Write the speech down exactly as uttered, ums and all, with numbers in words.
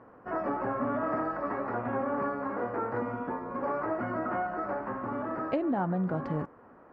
Im Namen Gottes.